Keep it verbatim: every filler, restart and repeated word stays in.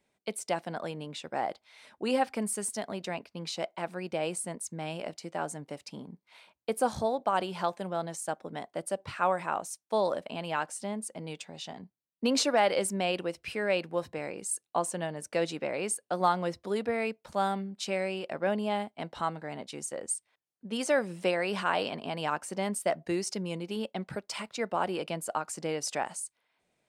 It's definitely Ningxia Red. We have consistently drank Ningxia every day since May of two thousand fifteen. It's a whole body health and wellness supplement that's a powerhouse full of antioxidants and nutrition. Ningxia Red is made with pureed wolfberries, also known as goji berries, along with blueberry, plum, cherry, aronia, and pomegranate juices. These are very high in antioxidants that boost immunity and protect your body against oxidative stress.